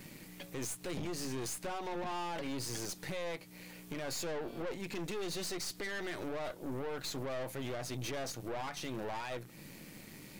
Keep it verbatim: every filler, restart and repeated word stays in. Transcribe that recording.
His th he uses his thumb a lot. He uses his pick. You know, so what you can do is just experiment what works well for you. I suggest watching live